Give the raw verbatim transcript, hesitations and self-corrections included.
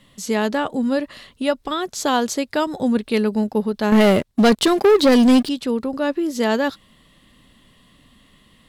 زیادہ عمر یا پانچ سال سے کم عمر کے لوگوں کو ہوتا ہے۔ بچوں کو جلنے کی چوٹوں کا بھی زیادہ